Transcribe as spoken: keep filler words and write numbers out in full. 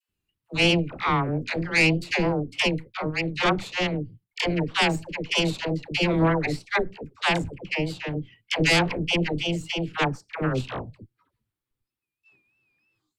We've um, agreed to take a reduction in the classification to be a more restrictive classification, and that would be the D C Flex commercial.